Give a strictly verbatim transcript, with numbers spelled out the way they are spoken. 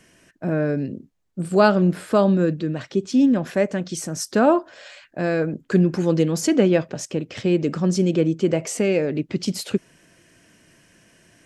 euh, voir une forme de marketing en fait hein, qui s'instaure, euh, que nous pouvons dénoncer d'ailleurs parce qu'elle crée de grandes inégalités d'accès, euh, les petites structures